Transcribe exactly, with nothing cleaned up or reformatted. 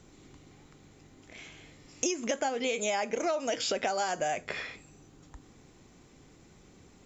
Изготовление огромных шоколадок.